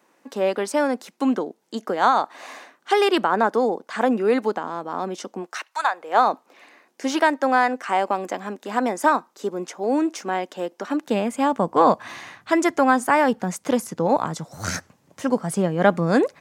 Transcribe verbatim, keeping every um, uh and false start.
계획을 세우는 기쁨도 있고요. 할 일이 많아도 다른 요일보다 마음이 조금 가뿐한데요. 두 시간 동안 가요광장 함께 하면서 기분 좋은 주말 계획도 함께 세워보고 한 주 동안 쌓여있던 스트레스도 아주 확 풀고 가세요, 여러분.